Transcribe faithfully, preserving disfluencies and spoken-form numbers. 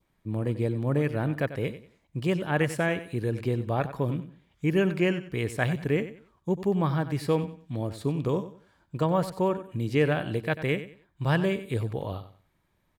ᱢᱚᱬᱮ ᱜᱮᱞ ᱢᱚᱬᱮ ᱨᱟᱱ ᱠᱟᱛᱮ ᱜᱮᱞ ᱟᱨᱮᱥᱟᱭ ᱤᱨᱟᱹᱞ ᱜᱮᱞ ᱵᱟᱨ ᱠᱷᱚᱱ ᱤᱨᱟᱹᱞ ᱜᱮᱞ ᱯᱮ ᱥᱟᱹᱦᱤᱛ ᱨᱮ ᱩᱯᱚᱼᱢᱟᱦᱟᱫᱤᱥᱚᱢ ᱢᱚᱨᱥᱩᱢ ᱫᱚ ᱜᱟᱣᱟᱥᱠᱚᱨ ᱱᱤᱡᱮᱨᱟᱜ ᱞᱮᱠᱟᱛᱮ ᱵᱷᱟᱞᱮ ᱮᱦᱚᱵᱚᱜᱼᱟ ᱾